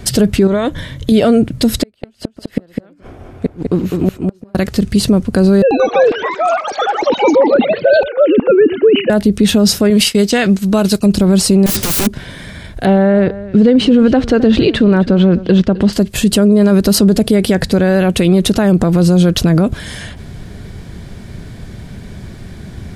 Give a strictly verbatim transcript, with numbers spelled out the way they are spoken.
ostre pióro i on to w tej książce potwierdza. Charakter pisma pokazuje i pisze o swoim świecie w bardzo kontrowersyjny sposób. Wydaje mi się, że wydawca też liczył na to, że, że ta postać przyciągnie nawet osoby takie jak ja, które raczej nie czytają Pawła Zarzecznego.